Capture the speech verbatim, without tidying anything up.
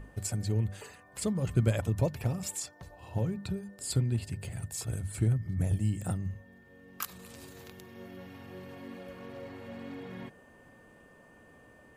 Rezension, zum Beispiel bei Apple Podcasts. Heute zünde ich die Kerze für Melli an.